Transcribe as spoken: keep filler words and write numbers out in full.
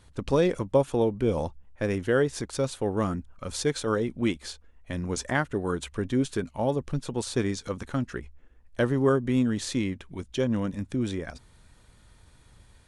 The play of Buffalo Bill had a very successful run of six or eight weeks, and was afterwards produced in all the principal cities of the country, everywhere being received with genuine enthusiasm.